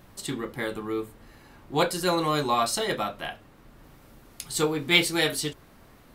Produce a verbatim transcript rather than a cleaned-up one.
to repair the roof. What does Illinois law say about that? So we basically have a situation